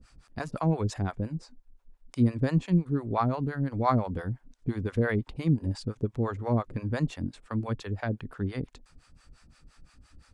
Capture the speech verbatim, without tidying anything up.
As always happens, the invention grew wilder and wilder through the very tameness of the bourgeois conventions from which it had to create.